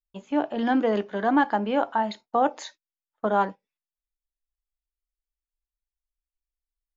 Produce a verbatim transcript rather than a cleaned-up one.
inicio, el nombre del programa cambió a Sports for All.